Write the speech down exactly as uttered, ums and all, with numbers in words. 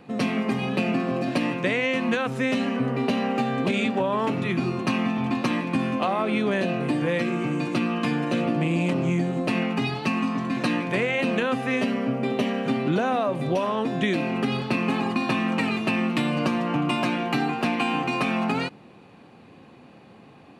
There ain't nothing we won't do. All you and me, babe, me and you. There ain't nothing love won't do.